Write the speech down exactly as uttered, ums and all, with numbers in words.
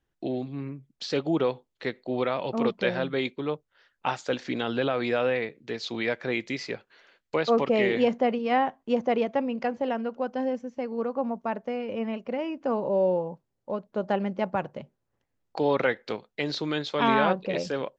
un seguro que cubra o Ok, proteja el vehículo hasta el final de la vida de, de su vida crediticia. Pues ok. ¿Y porque estaría, y estaría también cancelando cuotas de ese seguro como parte en el crédito o, o totalmente aparte? correcto, en su Ah, mensualidad ok. ese